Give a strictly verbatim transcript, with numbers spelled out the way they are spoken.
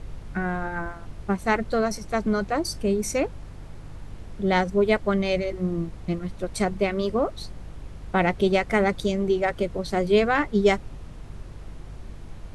a pasar todas estas notas que hice, las voy a poner en, en nuestro chat de amigos para que ya cada quien diga qué cosas lleva y ya